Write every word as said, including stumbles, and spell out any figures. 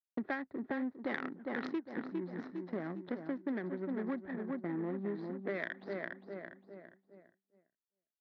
In fact, it bends down, receives its tail, just as the members of the woodpecker family use theirs.